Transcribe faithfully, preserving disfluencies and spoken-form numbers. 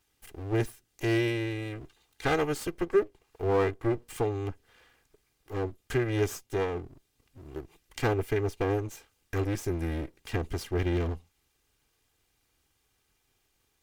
with a kind of a supergroup or a group from uh, previous uh, kind of famous bands, at least in the campus radio